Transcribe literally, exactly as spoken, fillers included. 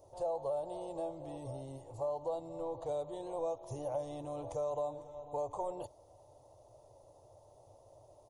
ضنينا به فظنك بالوقت عين الكرم وكن